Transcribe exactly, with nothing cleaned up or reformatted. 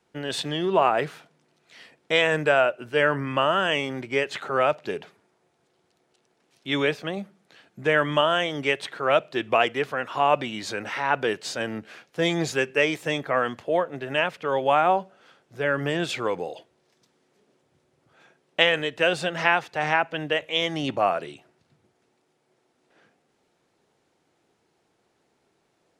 in this new life, and uh, their mind gets corrupted. You with me? Their mind gets corrupted by different hobbies and habits and things that they think are important, and after a while, they're miserable. And it doesn't have to happen to anybody.